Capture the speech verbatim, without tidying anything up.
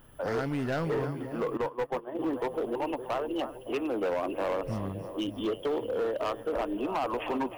Ah, mira, eh, lo, lo, lo pones y entonces uno no sabe ni a quién le levanta. Uh-huh. y, y esto eh, hace anima a los conocidos